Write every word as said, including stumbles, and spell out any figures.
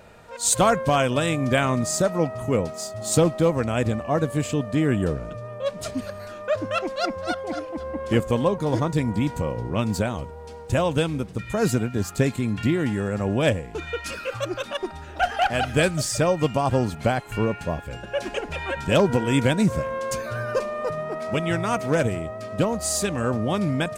Start by laying down several quilts soaked overnight in artificial deer urine. If the local hunting depot runs out, tell them that the president is taking deer urine away. And then sell the bottles back for a profit. They'll believe anything. When you're not ready, don't simmer one metric